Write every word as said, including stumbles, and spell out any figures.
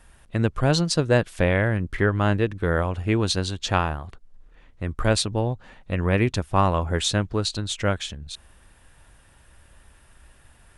In the presence of that fair and pure-minded girl he was as a child, impressible and ready to follow her simplest instructions.